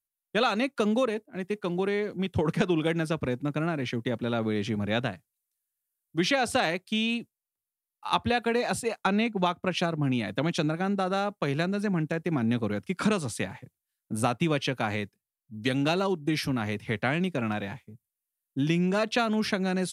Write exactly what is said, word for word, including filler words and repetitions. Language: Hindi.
याला अनेक कंगोरे आहेत आणि ते कंगोरे मी थोडक्यात उलगडण्याचा प्रयत्न करणार आहे. शेवटी आपल्याला वेळेची मर्यादा आहे. विषय असा आहे की आपल्याकडे असे अनेक वाक्प्रचार म्हणी आहेत. त्यामुळे चंद्रकांत दादा पहिल्यांदा जे म्हणतायत ते मान्य करूयात की खरंच असे आहेत. जातीवाचक आहेत, व्यंगाला उद्देशून आहेत, हेटाळणी करणारे आहेत, लिंगाच्या अनुषंगाने